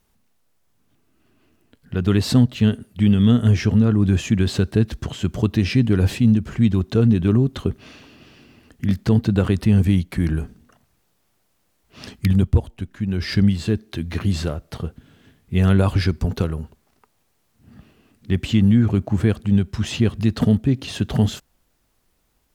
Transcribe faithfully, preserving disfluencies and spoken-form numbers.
L'adolescent tient d'une main un journal au-dessus de sa tête pour se protéger de la fine pluie d'automne et de l'autre, il tente d'arrêter un véhicule. Il ne porte qu'une chemisette grisâtre et un large pantalon. Les pieds nus recouverts d'une poussière détrempée qui se transforme